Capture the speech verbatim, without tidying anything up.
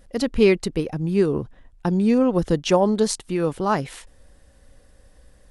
It appeared to be a mule, a mule with a jaundiced view of life.